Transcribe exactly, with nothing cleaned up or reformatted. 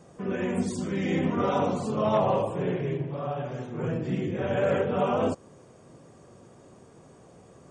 Stream runs laughing by when the air does